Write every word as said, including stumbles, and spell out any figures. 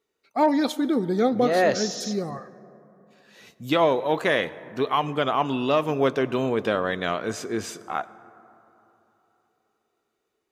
Oh yes, we do. The Young Bucks yes. and A T R. Yo, okay. I'm gonna. I'm loving what they're doing with that right now. It's. It's. I,